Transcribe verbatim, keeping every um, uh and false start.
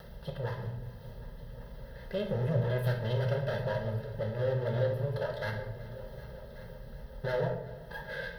เช็คหลังที่ผมอยู่ในฝักนี้มาตั้งแต่ตอนมันเริ่มมันเริ่มพูดต่อกันแล้ว